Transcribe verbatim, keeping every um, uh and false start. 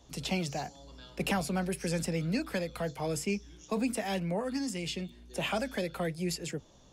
To change that, the council members presented a new credit card policy, hoping to add more organization to how the credit card use is reported.